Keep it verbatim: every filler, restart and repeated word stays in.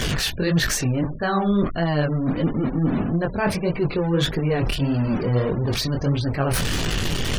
Esperemos que sim. Então, um, na prática, aquilo que eu hoje queria aqui, uh, ainda por cima estamos naquela